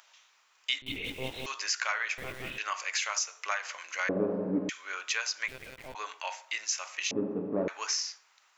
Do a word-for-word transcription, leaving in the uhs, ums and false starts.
It will discourage provision of extra supply from drivers, which will just make the problem of insufficient supply worse.